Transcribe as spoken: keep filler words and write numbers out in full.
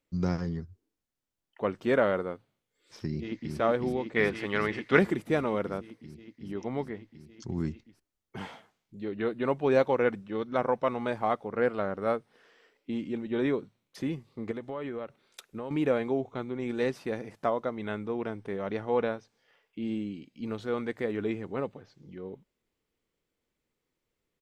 daño. Cualquiera, ¿verdad? Sí, Y, y sí, sabes, Hugo, que el Señor me dice, tú eres cristiano, ¿verdad? Y yo como que, uy, yo, yo, yo no podía correr, yo la ropa no me dejaba correr, la verdad. Y, y él- yo le digo, sí, ¿en qué le puedo ayudar? No, mira, vengo buscando una iglesia, he estado caminando durante varias horas y, y no sé dónde queda. Yo le dije, bueno, pues yo